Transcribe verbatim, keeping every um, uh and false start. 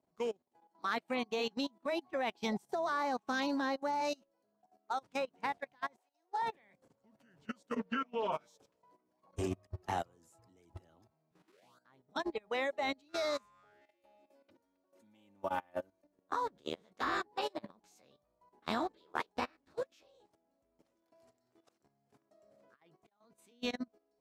Go. My friend gave me great directions, so I'll find my way. Okay, Patrick, I'll see you later. Okay, just don't get lost. Eight hours later. I wonder where Benji is. Meanwhile. Oh, dear, the dog made an oopsie. I'll be right back, Poochie. I don't see him.